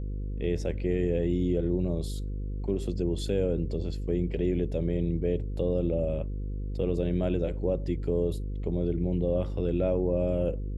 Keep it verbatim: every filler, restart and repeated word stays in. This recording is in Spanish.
Eh, saqué de ahí algunos cursos de buceo, entonces fue increíble también ver toda la, todos los animales acuáticos, cómo es el mundo abajo del agua,